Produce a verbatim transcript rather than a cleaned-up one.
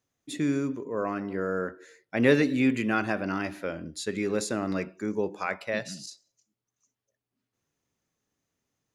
YouTube or on your, I know that you do not have an iPhone. So do you listen on like Google Mm-mm. Podcasts?